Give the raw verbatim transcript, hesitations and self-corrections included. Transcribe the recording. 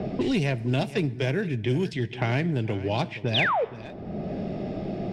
You really have nothing better to do with your time than to watch that?